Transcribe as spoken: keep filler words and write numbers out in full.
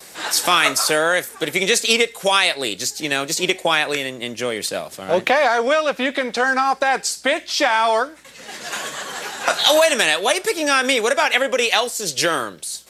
It's fine, sir. If, but if you can just eat it quietly, just, you know, just eat it quietly and enjoy yourself, all right? Okay, I will if you can turn off that spit shower. Uh, oh, wait a minute. Why are you picking on me? What about everybody else's germs?